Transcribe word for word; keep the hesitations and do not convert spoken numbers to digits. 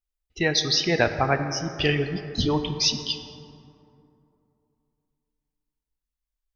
été associé à la paralysie périodique thyrotoxique.